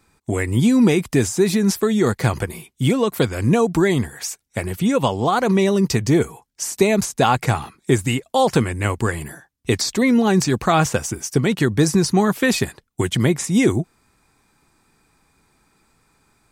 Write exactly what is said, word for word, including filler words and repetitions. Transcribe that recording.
When you make decisions for your company, you look for the no-brainers. And if you have a lot of mailing to do, Stamps dot com is the ultimate no-brainer. It streamlines your processes to make your business more efficient, which makes you